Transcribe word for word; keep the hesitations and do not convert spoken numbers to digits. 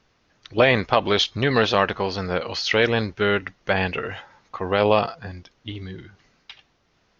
Lane published numerous articles in the Australian bird bander, "Corella" and "Emu".